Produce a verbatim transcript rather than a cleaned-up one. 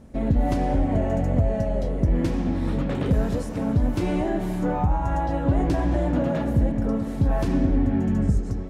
You're just gonna be a fraud with nothing but fickle friends.